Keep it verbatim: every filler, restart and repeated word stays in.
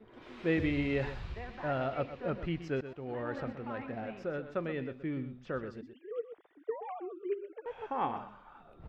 maybe uh, a, a pizza store or something like that. So somebody in the food service. Huh.